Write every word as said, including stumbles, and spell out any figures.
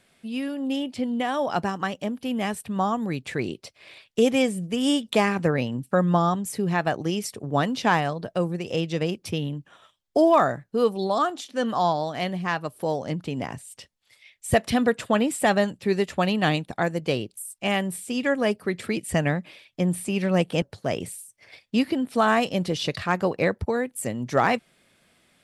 You need to know about my Empty Nest Mom Retreat. It is the gathering for moms who have at least one child over the age of eighteen or who have launched them all and have a full empty nest. September twenty-seventh through the twenty-ninth are the dates, and Cedar Lake Retreat Center in Cedar Lake Place. You can fly into Chicago airports and drive